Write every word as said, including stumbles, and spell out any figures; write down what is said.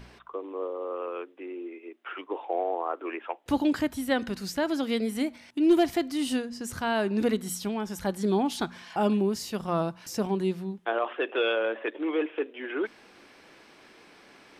Comme euh, des plus grands adolescents. Pour concrétiser un peu tout ça, vous organisez une nouvelle fête du jeu. Ce sera une nouvelle édition, hein, ce sera dimanche. Un mot sur euh, ce rendez-vous. Alors cette, euh, cette nouvelle fête du jeu,